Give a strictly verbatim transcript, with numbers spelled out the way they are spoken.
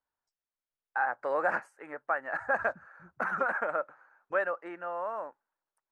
a todo gas en España. Bueno, y no.